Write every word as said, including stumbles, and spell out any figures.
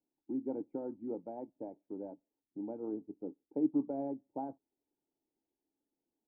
we've got to charge you a bag tax for that, no matter if it's a paper bag, plastic.